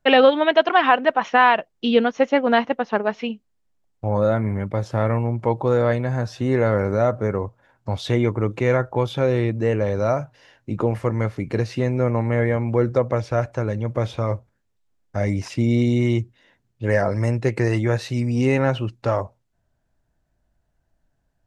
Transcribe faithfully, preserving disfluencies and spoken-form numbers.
que luego de un momento a otro me dejaron de pasar y yo no sé si alguna vez te pasó algo así. Joda, a mí me pasaron un poco de vainas así, la verdad, pero no sé, yo creo que era cosa de, de la edad y conforme fui creciendo no me habían vuelto a pasar hasta el año pasado. Ahí sí, realmente quedé yo así bien asustado.